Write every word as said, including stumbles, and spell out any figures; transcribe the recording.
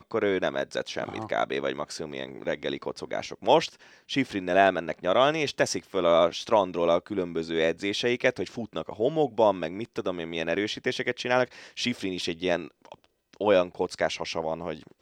akkor ő nem edzett semmit Aha. kb. Vagy maximum ilyen reggeli kocogások. Most Schifrinnel elmennek nyaralni, és teszik föl a strandról a különböző edzéseiket, hogy futnak a homokban, meg mit tudom én, milyen erősítéseket csinálnak. Schifrin is egy ilyen olyan kockás hasa van, hogy